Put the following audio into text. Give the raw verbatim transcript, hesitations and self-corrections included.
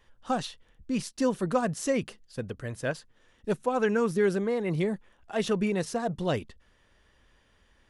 "Hush! Be still, for God's sake!" said the princess. "If father knows there is a man in here, I shall be in a sad plight."